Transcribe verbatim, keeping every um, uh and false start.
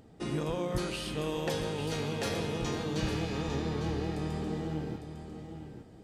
your soul.